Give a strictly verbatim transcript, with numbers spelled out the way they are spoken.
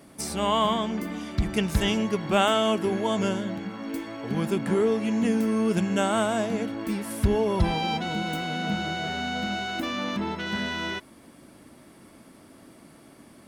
song. You can think about the woman or the girl you knew the night before.